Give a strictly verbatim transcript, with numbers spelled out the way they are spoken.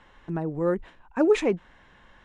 My word, I wish I'd